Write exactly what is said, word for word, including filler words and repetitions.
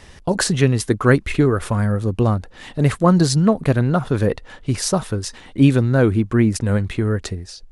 Oxygen is the great purifier of the blood, and if one does not get enough of it, he suffers, even though he breathes no impurities.